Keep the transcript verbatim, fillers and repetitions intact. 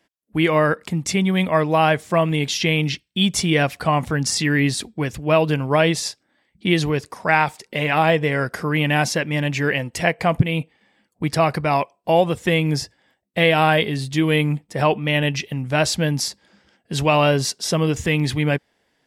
We are continuing our live from the Exchange E T F conference series with Weldon Rice. He is with Craft A I. They are a Korean asset manager and tech company. We talk about all the things A I is doing to help manage investments, as well as some of the things we might